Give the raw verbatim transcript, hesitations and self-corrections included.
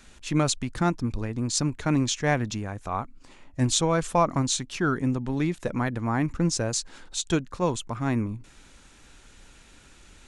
She must be contemplating some cunning strategy, I thought, and so I fought on secure in the belief that my divine princess stood close behind me.